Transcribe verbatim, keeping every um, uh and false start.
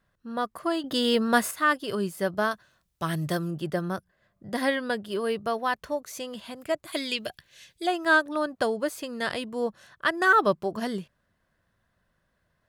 ꯃꯈꯣꯏꯒꯤ ꯃꯁꯥꯒꯤ ꯑꯣꯏꯖꯕ ꯄꯥꯟꯗꯝꯒꯤꯗꯃꯛ ꯙꯔꯃꯒꯤ ꯑꯣꯏꯕ ꯋꯥꯊꯣꯛꯁꯤꯡ ꯍꯦꯟꯒꯠꯍꯜꯂꯤꯕ ꯂꯩꯉꯥꯛꯂꯣꯟ ꯇꯧꯕꯁꯤꯡꯅ ꯑꯩꯕꯨ ꯑꯅꯥꯕ ꯄꯣꯛꯍꯜꯂꯤ꯫